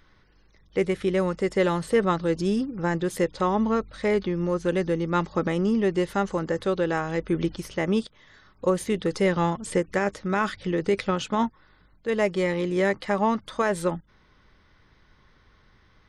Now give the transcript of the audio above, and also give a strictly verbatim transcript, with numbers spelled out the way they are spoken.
Les défilés ont été lancés vendredi vingt-deux septembre près du mausolée de l'imam Khomeini, le défunt fondateur de la République islamique, au sud de Téhéran. Cette date marque le déclenchement de la guerre il y a quarante-trois ans.